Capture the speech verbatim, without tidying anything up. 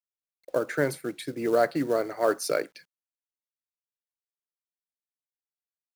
are transferred to the Iraqi-run Hard Site.